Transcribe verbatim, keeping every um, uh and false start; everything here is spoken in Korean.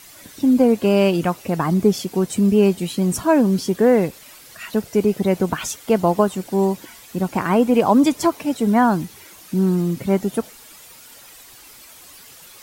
힘들게 이렇게 만드시고 준비해 주신 설 음식을 가족들이 그래도 맛있게 먹어주고 이렇게 아이들이 엄지척 해주면 음 그래도 좀